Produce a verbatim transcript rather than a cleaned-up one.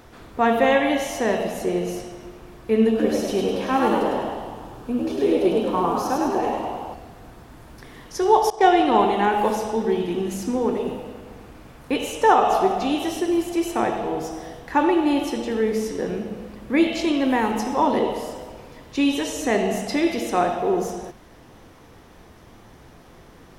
by various services in the Christian calendar, including Palm Sunday. So what's going on in our Gospel reading this morning? It starts with Jesus and his disciples coming near to Jerusalem, reaching the Mount of Olives. Jesus sends two disciples